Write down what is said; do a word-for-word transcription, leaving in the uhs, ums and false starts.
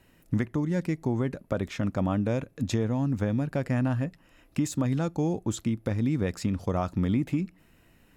Victoria के Covid परीक्षण commander Jeron Weimar का कहना है कि इस महिला को उसकी पहली वैक्सीन खुराक मिली थी